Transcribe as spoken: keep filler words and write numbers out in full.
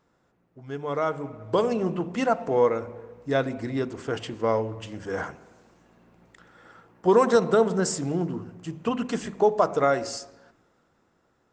o memorável banho do Pirapora e a alegria do festival de inverno. Por onde andamos nesse mundo, de tudo que ficou para trás,